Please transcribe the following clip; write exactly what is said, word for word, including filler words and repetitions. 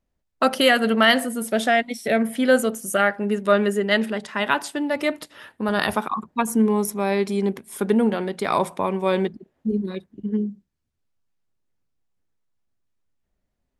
Okay, also du meinst, dass es wahrscheinlich ähm, viele sozusagen, wie wollen wir sie nennen, vielleicht Heiratsschwindler gibt, wo man dann einfach aufpassen muss, weil die eine Verbindung dann mit dir aufbauen wollen, mit dir halt. Mhm.